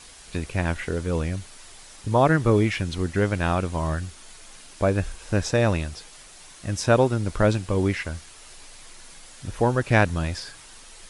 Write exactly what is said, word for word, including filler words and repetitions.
to the capture of Ilium. The modern Boeotians were driven out of Arne by the Thessalians and settled in the present Boeotia. The former Cadmeis